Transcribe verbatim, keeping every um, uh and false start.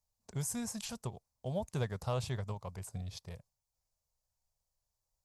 うすうすちょっと思ってたけど正しいかどうかは別にして、